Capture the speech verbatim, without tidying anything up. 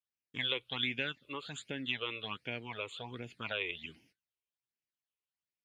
En la actualidad no se están llevando a cabo las obras para ello.